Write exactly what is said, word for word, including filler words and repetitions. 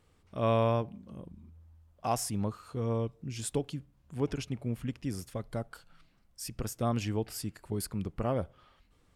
А, аз имах а, жестоки вътрешни конфликти за това как си представям живота си и какво искам да правя.